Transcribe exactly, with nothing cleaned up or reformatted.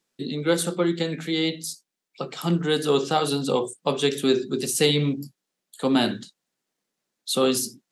In Grasshopper, you can create like hundreds or thousands of objects with, with the same command. So it's